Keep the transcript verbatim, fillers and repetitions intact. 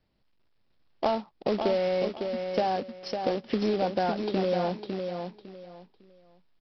あ、オッケー。じゃあ、じゃあ次また決めよう。決めよう。